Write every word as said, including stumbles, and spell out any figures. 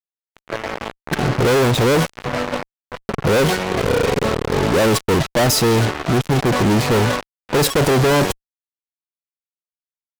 A ver, vamos a ver. A ver. Eh, ya ves por pase. Yo siempre utilizo tres cuatro dos.